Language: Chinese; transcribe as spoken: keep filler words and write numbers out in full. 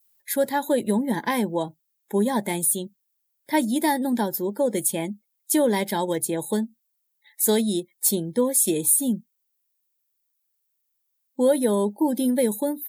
说他会永远爱我，不要担心，他一旦弄到足够的钱，就来找我结婚，所以请多写信。我有固定未婚